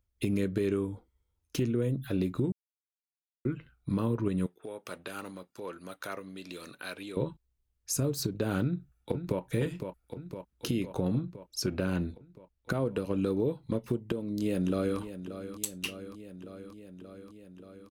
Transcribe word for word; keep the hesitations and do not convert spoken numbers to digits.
inge bedo ki lweny aligu ma orwenyo kwo pa dano mapol makato milion aryo, South Sudan opoke ki kom Sudan ka odoko lobo ma pud dong nyen loyo